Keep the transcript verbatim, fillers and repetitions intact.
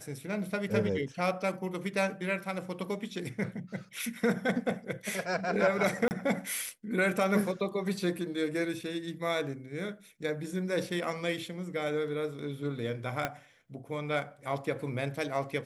filan. Tabii tabii diyor. Evet. Kağıttan kurdu bir tane, birer tane fotokopi çek. birer, birer tane fotokopi çekin diyor. Geri şeyi ihmal edin diyor. Yani bizim de şey anlayışımız galiba biraz özürlü. Yani daha bu konuda altyapı, mental altyapı